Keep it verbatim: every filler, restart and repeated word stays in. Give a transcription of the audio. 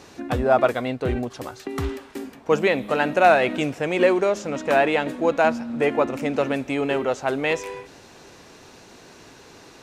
ayuda de aparcamiento y mucho más. Pues bien, con la entrada de quince mil euros se nos quedarían cuotas de cuatrocientos veintiún euros al mes